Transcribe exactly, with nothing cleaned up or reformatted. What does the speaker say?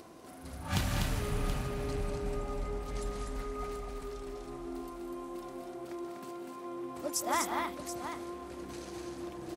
What's that? What's that?